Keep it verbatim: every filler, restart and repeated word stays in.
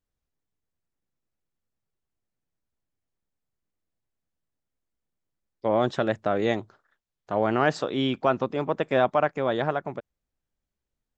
Cónchale, está bien. Está bueno eso. ¿Y cuánto tiempo te queda para que vayas a la competencia?